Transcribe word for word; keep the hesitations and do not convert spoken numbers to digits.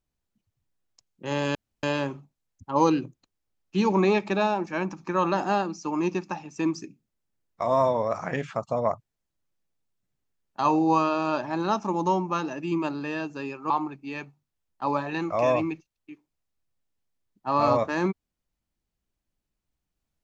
آه آه هقول لك. في اغنيه كده مش عارف انت فاكرها ولا لا، بس اغنيه افتح يا سمسم. اه عارفها طبعا. او آه، اعلانات رمضان بقى القديمه اللي هي زي الرامي عمرو دياب، او اعلان اه. كريم الشيخ، او اه. فاهم.